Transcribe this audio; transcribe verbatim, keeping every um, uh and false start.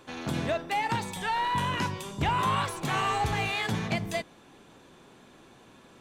You better stop your stalling. It's a